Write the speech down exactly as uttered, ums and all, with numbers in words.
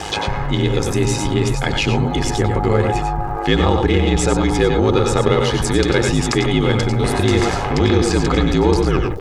И здесь есть о чем и с кем поговорить. Финал премии «События года», собравший цвет российской ивент-индустрии, вылился в грандиозную